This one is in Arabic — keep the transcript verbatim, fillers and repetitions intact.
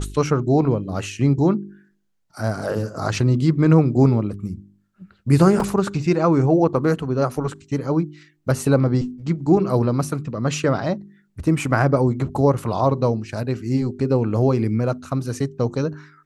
خمستاشر جون ولا عشرين جون ع- عشان يجيب منهم جون ولا اتنين. بيضيع فرص كتير قوي، هو طبيعته بيضيع فرص كتير قوي. بس لما بيجيب جون او لما مثلا تبقى ماشيه معاه بتمشي معاه بقى ويجيب كور في العارضه ومش عارف ايه وكده، واللي هو يلم لك خمسه سته وكده،